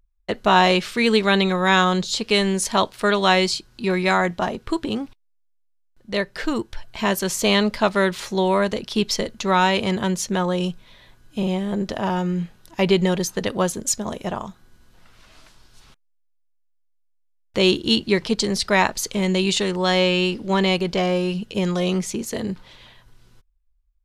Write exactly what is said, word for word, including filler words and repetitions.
By freely running around, chickens help fertilize your yard by pooping. Their coop has a sand-covered floor that keeps it dry and unsmelly, and um, I did notice that it wasn't smelly at all. They eat your kitchen scraps, and they usually lay one egg a day in laying season.